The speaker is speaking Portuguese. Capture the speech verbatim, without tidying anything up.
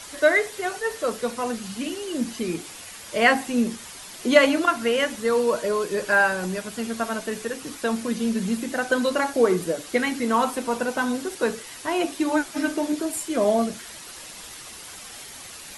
torceu pessoas, que eu falo, gente, é assim. E aí, uma vez, eu, eu, a minha paciente já estava na terceira sessão fugindo disso e tratando outra coisa. Porque na hipnose você pode tratar muitas coisas. Ai, é que hoje eu estou muito ansiosa.